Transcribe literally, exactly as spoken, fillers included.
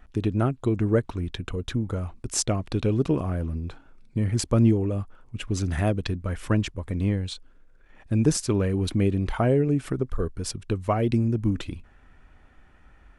They did not go directly to Tortuga, but stopped at a little island near Hispaniola, which was inhabited by French buccaneers, and this delay was made entirely for the purpose of dividing the booty.